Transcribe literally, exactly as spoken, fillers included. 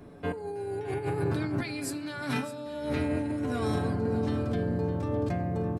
The reason I hold on